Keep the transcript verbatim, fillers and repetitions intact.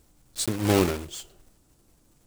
Saint Monans.